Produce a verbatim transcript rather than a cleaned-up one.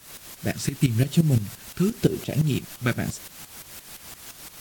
Bạn sẽ tìm ra cho mình thứ tự trải nghiệm mà bạn